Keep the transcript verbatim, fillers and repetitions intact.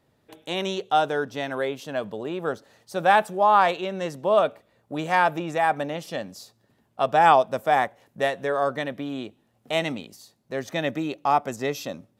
any other generation of believers. So that's why in this book we have these admonitions about the fact that there are going to be enemies. There's going to be opposition.